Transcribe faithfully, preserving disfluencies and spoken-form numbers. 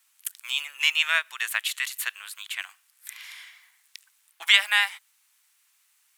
Ninive bude za čtyřicet dnů zničeno. Uběhne